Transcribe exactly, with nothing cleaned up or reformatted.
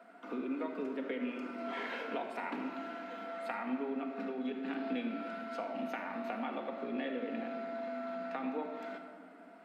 พื้นก็คือจะเป็นหลอกสามสามรูนะรูยึดฮะหนึ่งสองสามสามารถล็อกกับพื้นได้เลยนะทำพวก